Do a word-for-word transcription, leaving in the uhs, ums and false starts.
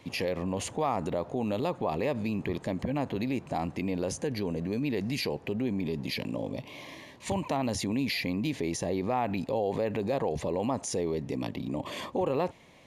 Cerno, squadra con la quale ha vinto il campionato dilettanti nella stagione duemiladiciotto duemiladiciannove. Fontana si unisce in difesa ai vari over Garofalo, Mazzeo e De Marino. Ora la